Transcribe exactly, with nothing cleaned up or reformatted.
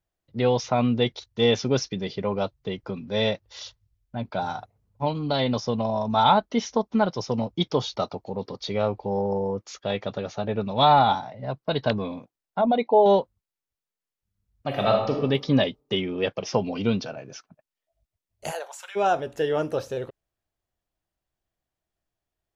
量産できて、すごいスピードで広がっていくんで、なんか、本来のその、まあ、アーティストってなると、その意図したところと違う、こう、使い方がされるのは、やっぱり多分、あんまりこう、なんか納得できないっていう、やっぱり層もいるんじゃないですかね。いや、でもそれはめっちゃ言わんとしてる